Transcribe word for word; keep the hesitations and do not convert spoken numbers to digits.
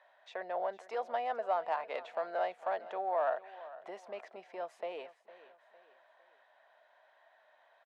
Sure, no one steals my Amazon package from my front door. This makes me feel safe.